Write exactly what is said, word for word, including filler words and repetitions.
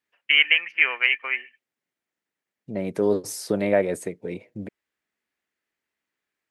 Feelings ही हो गई कोई। नहीं तो सुनेगा कैसे कोई?